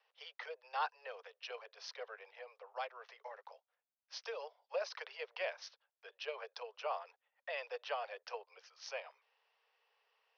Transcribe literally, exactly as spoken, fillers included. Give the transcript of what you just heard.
He could not know that Joe had discovered in him the writer of the article. Still, less could he have guessed that Joe had told John, and that John had told Missus Sam.